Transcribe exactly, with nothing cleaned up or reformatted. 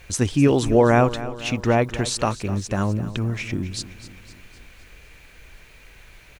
As the heels wore out, she dragged her stockings down to her shoes.